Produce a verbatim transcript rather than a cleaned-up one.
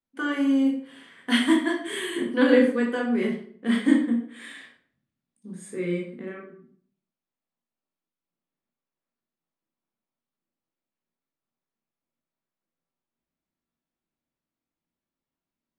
Y no le fue tan bien. Sí, era